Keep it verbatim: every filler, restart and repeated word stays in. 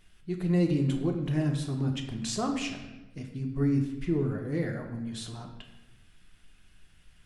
You Canadians wouldn't have so much consumption if you breathed purer air when you slept.